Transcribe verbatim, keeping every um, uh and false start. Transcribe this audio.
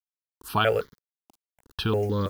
file it till uh,